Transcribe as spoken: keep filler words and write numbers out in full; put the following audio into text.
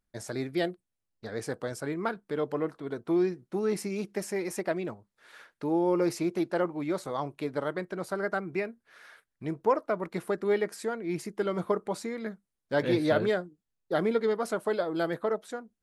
Pueden salir bien y a veces pueden salir mal, pero por lo pero tú, tú decidiste ese, ese camino. Tú lo decidiste y estar orgulloso, aunque de repente no salga tan bien, no importa porque fue tu elección y hiciste lo mejor posible. Aquí, y a Eso mí, es. a mí lo que me pasa fue la, la mejor opción.